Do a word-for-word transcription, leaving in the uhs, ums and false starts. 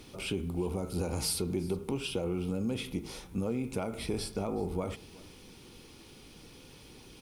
W naszych głowach zaraz sobie dopuszcza różne myśli. No i tak się stało właśnie.